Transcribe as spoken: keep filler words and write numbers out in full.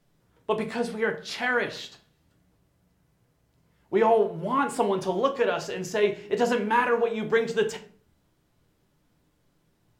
but because we are cherished. We all want someone to look at us and say, it doesn't matter what you bring to the table.